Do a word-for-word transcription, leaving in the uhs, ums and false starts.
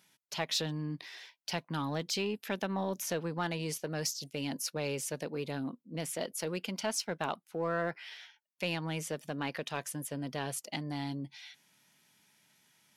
protection technology for the mold. So we want to use the most advanced ways so that we don't miss it. So we can test for about four families of the mycotoxins in the dust, and then